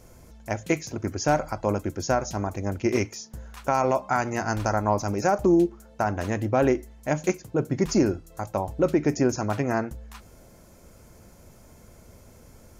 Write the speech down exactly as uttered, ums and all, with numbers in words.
Fx lebih besar atau lebih besar sama dengan Gx. Kalau A-nya antara nol sampai satu, tandanya dibalik. Fx lebih kecil atau lebih kecil sama dengan